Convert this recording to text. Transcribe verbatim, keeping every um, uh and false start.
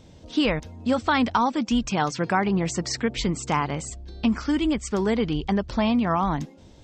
Here, you'll find all the details regarding your subscription status, including its validity and the plan you're on.